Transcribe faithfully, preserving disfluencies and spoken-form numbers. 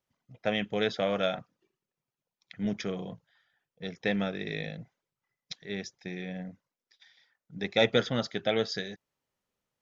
También por eso ahora mucho el tema de este de que hay personas que tal vez se